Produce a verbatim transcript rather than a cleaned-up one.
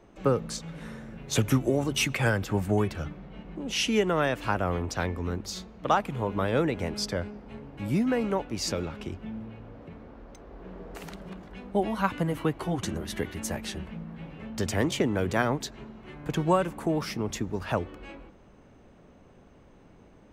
books, so do all that you can to avoid her. She and I have had our entanglements, but I can hold my own against her. You may not be so lucky. What will happen if we're caught in the restricted section? Detention, no doubt, but a word of caution or two will help.